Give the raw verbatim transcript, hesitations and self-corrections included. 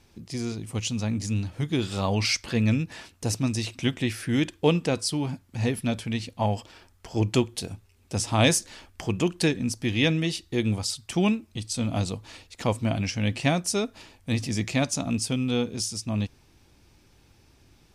dieses, ich wollte schon sagen, diesen Hügelrausch springen, dass man sich glücklich fühlt. Und dazu helfen natürlich auch Produkte. Das heißt, Produkte inspirieren mich, irgendwas zu tun. Ich zünde, also, ich kaufe mir eine schöne Kerze. Wenn ich diese Kerze anzünde, ist es noch nicht